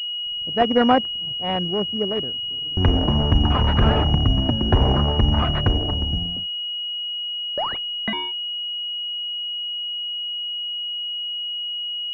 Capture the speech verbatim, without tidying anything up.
But thank you very much, and we'll see you later.